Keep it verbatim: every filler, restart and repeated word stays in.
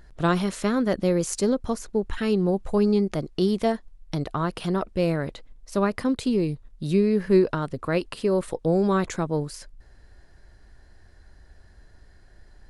but I have found that there is still a possible pain more poignant than either, and I cannot bear it. So I come to you, you who are the great cure for all my troubles.